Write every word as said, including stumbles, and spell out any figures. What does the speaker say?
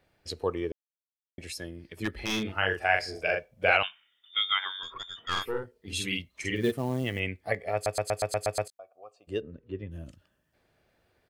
support either. Interesting. If you're paying higher taxes, that that you should be treated differently. I mean, I, that's, that's, that's, that's, that's, that's, like, what's he getting getting at?